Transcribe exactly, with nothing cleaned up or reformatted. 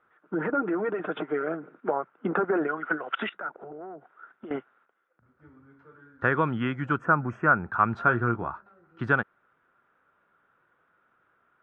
해당 내용에 대해서 지금 뭐 인터뷰할 내용이 별로 없으시다고. 예. 대검 예규조차 무시한 감찰 결과 기자는